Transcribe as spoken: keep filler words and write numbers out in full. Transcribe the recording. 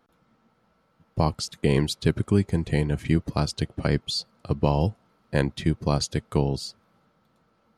Boxed games typically contain a few plastic pipes, a ball, and two plastic goals.